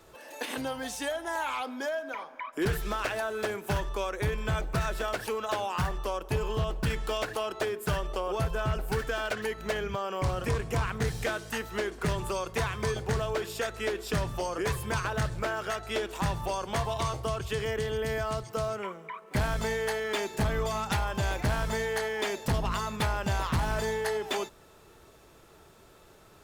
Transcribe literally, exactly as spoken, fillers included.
احنا مشينا يا عمنا. اسمع يا اللي مفكر انك بقى شمشون او عنتر، تغلط تتكتر تتسنطر وده الف وترميك من المنار، ترجع متكتف من الجنزر، تعمل بولا وشك يتشفر، اسمي على دماغك يتحفر، ما بقدرش غير اللي يقدر. جامد ايوه انا جامد طبعا ما انا عارف